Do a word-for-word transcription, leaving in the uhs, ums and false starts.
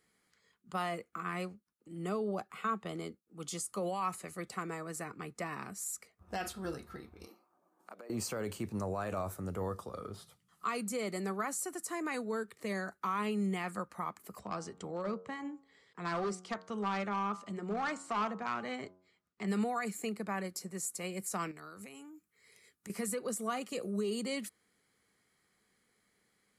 but I know what happened. It would just go off every time I was at my desk. That's really creepy. I bet you started keeping the light off and the door closed. I did. And the rest of the time I worked there, I never propped the closet door open. And I always kept the light off. And the more I thought about it, and the more I think about it to this day, it's unnerving. Because it was like it waited.